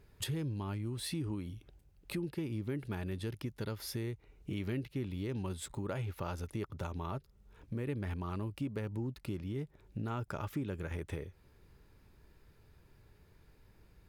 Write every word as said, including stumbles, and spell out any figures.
مجھے مایوسی ہوئی کیونکہ ایونٹ مینیجر کی طرف سے ایونٹ کے لیے مذکورہ حفاظتی اقدامات میرے مہمانوں کی بہبود کے لیے ناکافی لگ رہے تھے۔